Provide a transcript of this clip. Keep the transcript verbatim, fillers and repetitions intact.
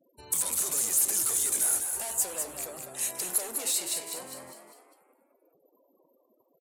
Wątroba jest tylko jedna. Ta, córełko, tylko uwierzcie się tu.